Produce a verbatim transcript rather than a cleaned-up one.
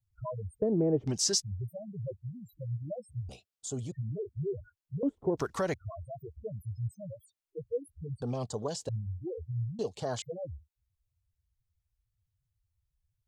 called a spend management system designed to help you spend less money so you can make more. Most corporate credit cards offer points as incentives, but those points amount to less than your real cash value.